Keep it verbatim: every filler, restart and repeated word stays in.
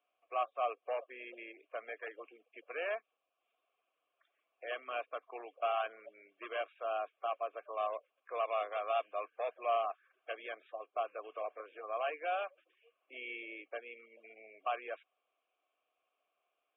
plaça el Popi també ha caigut un xiprer. Hem estat col·locant diverses tapes de claveguedat del poble que havien saltat degut a la pressió de l'aigua i tenim diverses